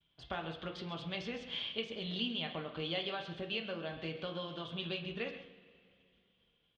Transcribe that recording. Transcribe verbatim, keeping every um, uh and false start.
Para los próximos meses es en línea con lo que ya lleva sucediendo durante todo dos mil veintitrés.